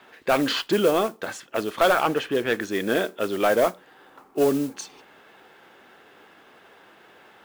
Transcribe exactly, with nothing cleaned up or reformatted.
Dann Stiller, das, also Freitagabend das Spiel habe ich ja gesehen, ne? Also leider. Und